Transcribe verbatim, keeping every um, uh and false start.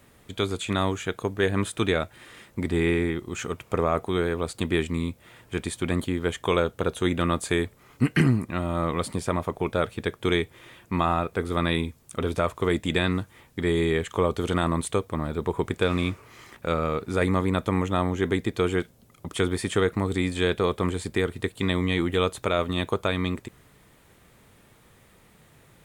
To začíná už jako během studia, kdy už od prváku je vlastně běžný, že ty studenti ve škole pracují do noci. Vlastně sama fakulta architektury má takzvaný odevzdávkový týden, kdy je škola otevřená non-stop, ono je to pochopitelný. Zajímavý na tom možná může být i to, že občas by si člověk mohl říct, že je to o tom, že si ty architekti neumějí udělat správně jako timing